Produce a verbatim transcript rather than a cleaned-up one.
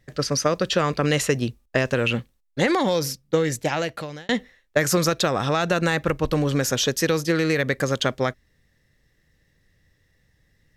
Tak to som sa otočila, on tam nesedí. A ja teda, že nemohol dojsť ďaleko, ne? Tak som začala hľadať najprv, potom už sme sa všetci rozdelili, Rebeka začala plakať.